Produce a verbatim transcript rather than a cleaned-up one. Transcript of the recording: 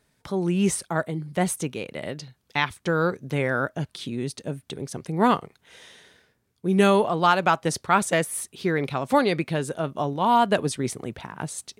Police are investigated after they're accused of doing something wrong. We know a lot about this process here in California because of a law that was recently passed.